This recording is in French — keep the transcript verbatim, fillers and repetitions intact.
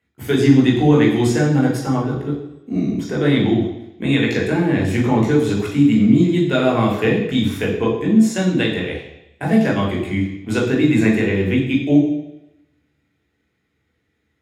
Vous faisiez vos dépôts avec vos selles dans la petite enveloppe, là? Hum, c'était bien beau. Mais avec le temps, ce vieux compte-là vous a coûté des milliers de dollars en frais, puis il ne vous fait pas une scène d'intérêt. Avec la banque Q, vous obtenez des intérêts élevés et hauts